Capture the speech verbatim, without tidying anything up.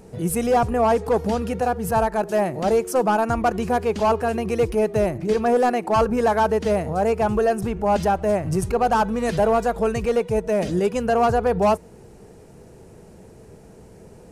इसीलिए अपने वाइफ को फोन की तरफ इशारा करते हैं और एक सौ बारह नंबर दिखा के कॉल करने के लिए कहते हैं। फिर महिला ने कॉल भी लगा देते हैं और एक एम्बुलेंस भी पहुंच जाते हैं, जिसके बाद आदमी ने दरवाजा खोलने के लिए कहते हैं, लेकिन दरवाजा पे बहुत